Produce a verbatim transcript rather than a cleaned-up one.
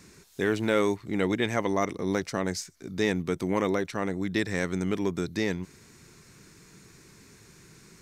There's no, you know, we didn't have a lot of electronics then, but the one electronic we did have in the middle of the den